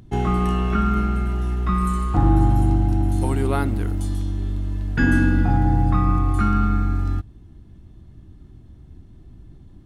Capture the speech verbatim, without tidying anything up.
Oleolander.